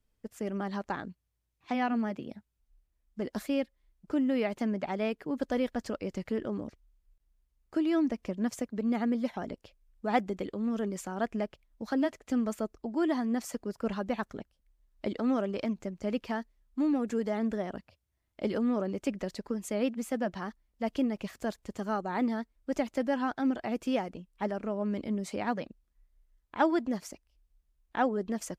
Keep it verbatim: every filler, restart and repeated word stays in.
بتصير ما لها طعم، حياة رمادية. بالأخير كله يعتمد عليك وبطريقة رؤيتك للأمور. كل يوم ذكر نفسك بالنعم اللي حولك، وعدد الأمور اللي صارت لك وخلتك تنبسط، وقولها لنفسك واذكرها بعقلك. الأمور اللي أنت تمتلكها مو موجودة عند غيرك، الأمور اللي تقدر تكون سعيد بسببها لكنك اخترت تتغاضى عنها وتعتبرها أمر اعتيادي على الرغم من أنه شيء عظيم. عود نفسك عود نفسك